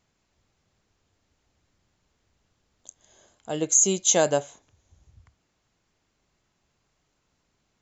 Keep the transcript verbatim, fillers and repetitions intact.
алексей чадов